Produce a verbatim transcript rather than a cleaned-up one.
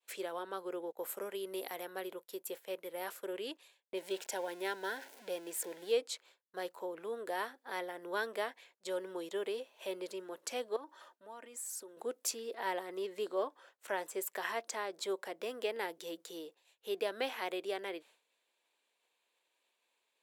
Mũbira wa magũrũ gũkũ bũrũri-inĩ arĩa marirũkĩtie bendera ya bũrũri nĩ Victor Wanyama, Dennis Oliech, Michael Olunga, Alan Wanga, John Muiruri, Henry Motego, Morris Sunguti, Alan Thigo, Francis Kahata, Joe Kadenge na angĩ aingĩ. Hĩndĩ ya meharĩria na